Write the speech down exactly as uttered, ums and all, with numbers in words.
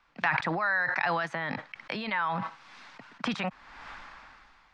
back to work. I wasn't, you know, teaching